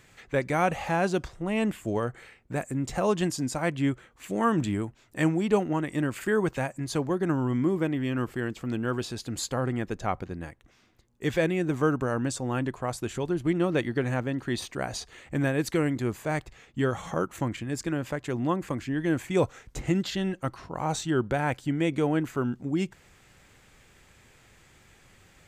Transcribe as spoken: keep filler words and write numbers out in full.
that God has a plan for, that intelligence inside you formed you, and we don't want to interfere with that, and so we're going to remove any interference from the nervous system starting at the top of the neck. If any of the vertebrae are misaligned across the shoulders, we know that you're going to have increased stress and that it's going to affect your heart function. It's going to affect your lung function. You're going to feel tension across your back. You may go in for weeks